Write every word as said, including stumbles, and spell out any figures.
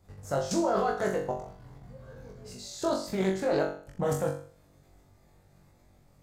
Ça joue un rôle très important. C'est chose spirituelle, hein.